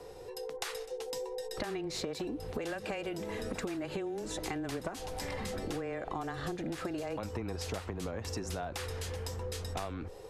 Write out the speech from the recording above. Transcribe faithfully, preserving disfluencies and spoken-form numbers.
Stunning setting. We're located between the hills and the river. We're on one hundred twenty-eight. One thing that has struck me the most is that um,